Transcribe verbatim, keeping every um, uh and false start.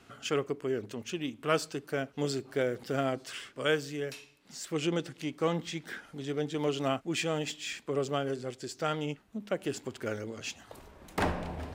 szeroko pojętą, czyli plastykę, muzykę, teatr, poezję. Stworzymy taki kącik, gdzie będzie można usiąść, porozmawiać z artystami. No takie spotkania właśnie.